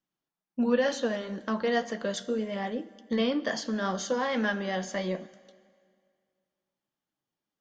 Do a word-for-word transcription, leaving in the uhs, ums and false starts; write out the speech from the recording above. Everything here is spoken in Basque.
Gurasoen aukeratzeko eskubideari lehentasuna osoa eman behar zaio.